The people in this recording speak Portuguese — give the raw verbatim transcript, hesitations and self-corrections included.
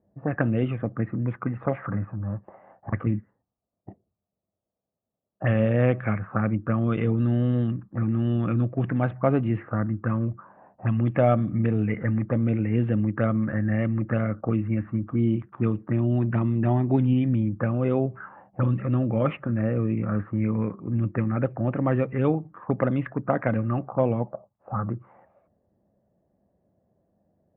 Sertanejo eu só penso em música de sofrência, né? Aquele, é, cara, sabe? Então eu não, eu não, eu não curto mais por causa disso, sabe? Então é muita, mele, é muita beleza, é muita, é, né, muita coisinha assim que, que eu tenho, dá, um- dá uma agonia em mim. Então eu, eu, eu não gosto, né? Eu, assim, eu não tenho nada contra, mas eu, eu se for pra mim escutar, cara, eu não coloco, sabe?